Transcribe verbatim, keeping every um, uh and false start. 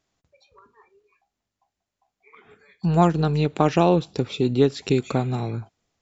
можно мне пожалуйста все детские каналы